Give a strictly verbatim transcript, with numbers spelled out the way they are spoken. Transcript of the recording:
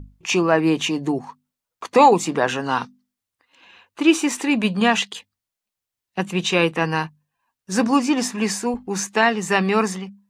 человечий дух. Кто у тебя жена? Три сестры-бедняжки, — отвечает она. Заблудились в лесу, устали, замерзли.